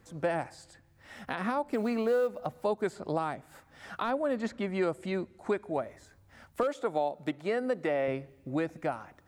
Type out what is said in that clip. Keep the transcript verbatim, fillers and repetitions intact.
best. How can we live a focused life? I want to just give you a few quick ways. First of all, begin the day with God.